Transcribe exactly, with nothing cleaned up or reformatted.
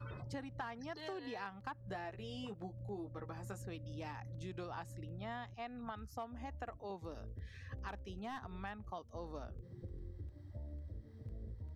Ceritanya tuh diangkat dari buku berbahasa Swedia. Judul aslinya En man som heter Ove, artinya A Man Called Ove.